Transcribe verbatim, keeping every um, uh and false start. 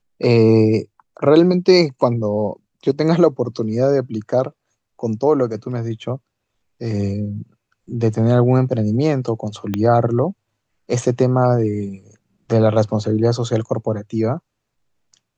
Eh, Realmente cuando yo tengas la oportunidad de aplicar con todo lo que tú me has dicho, eh, de tener algún emprendimiento, consolidarlo, este tema de, de la responsabilidad social corporativa